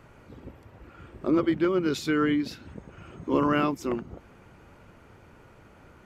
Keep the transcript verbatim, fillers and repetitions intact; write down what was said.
I'm going to be doing this series, going around some